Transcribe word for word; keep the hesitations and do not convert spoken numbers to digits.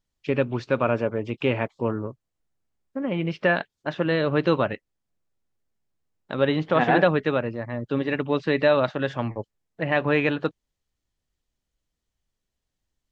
সেটা বুঝতে পারা যাবে যে কে হ্যাক করলো। মানে এই জিনিসটা আসলে হইতেও পারে। আবার এই জিনিসটা হ্যাঁ, অসুবিধা হইতে পারে যে হ্যাঁ তুমি যেটা বলছো এটাও আসলে সম্ভব, হ্যাক হয়ে গেলে তো